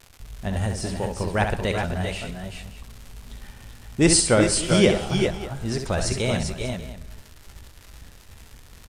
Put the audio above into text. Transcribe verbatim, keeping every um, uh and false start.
and it has this what called rapid declination. This stroke here is a classic M.